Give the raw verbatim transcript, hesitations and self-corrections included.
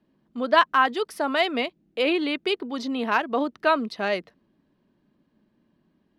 मुदा आजुक समयमे एहि लिपिक बुझनिहार बहुत कम छथि।